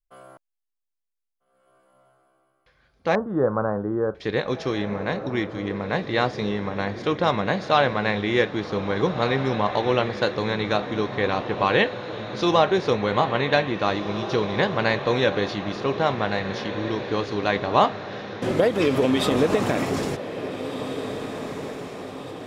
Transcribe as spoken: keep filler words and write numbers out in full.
တိုင်းပြည်ရဲ့မနိုင်လေးရဲ့ဖြစ်တဲ့အုပ်ချုပ်ရေးမနိုင်ဥပဒေပြုရေးမနိုင်တရားစီရင်ရေးမနိုင်စတုထမနိုင်စားတဲ့မနိုင်လေးရဲ့တွေ့ဆုံပွဲကိုမန္တလေးမြို့မှာဩဂုတ်လ၂၃ရက်နေ့ကပြုလုပ်ခဲ့တာဖြစ်ပါတယ်။အဆိုပါတွေ့ဆုံပွဲမှာမန္တလေးတိုင်းဒေသကြီးဝန်ကြီးချုပ်အနေနဲ့မနိုင်၃ရက်ပဲရှိပြီးစတုထမနိုင်မရှိဘူးလို့ပြောဆိုလိုက်တာပါ။ Right information လက်တင်ခံ